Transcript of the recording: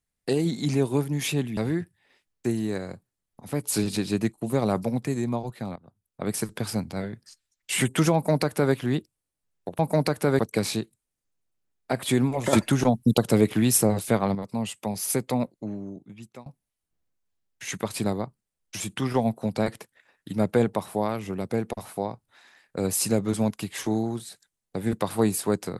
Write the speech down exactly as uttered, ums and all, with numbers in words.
et il est revenu chez lui. T'as vu? C'est, euh, en fait, c'est- j'ai j'ai découvert la bonté des Marocains là-bas, avec cette personne, t'as vu? Je suis toujours en contact avec lui, en contact avec pas de cacher. Actuellement, je suis toujours en contact avec lui. Ça va faire là maintenant, je pense, sept ans ou huit ans. Je suis parti là-bas. Je suis toujours en contact. Il m'appelle parfois, je l'appelle parfois. Euh, s'il a besoin de quelque chose, t'as vu, parfois il souhaite